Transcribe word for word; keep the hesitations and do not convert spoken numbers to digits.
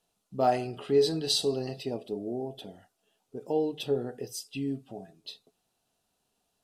By increasing the salinity of the water, we alter its dew point.